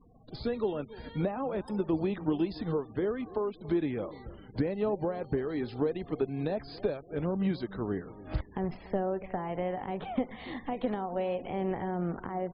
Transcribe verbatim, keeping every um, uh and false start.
single, and now at the end of the week releasing her very first video. Danielle Bradbury is ready for the next step in her music career. I'm so excited. I, can, I cannot wait, and um, I've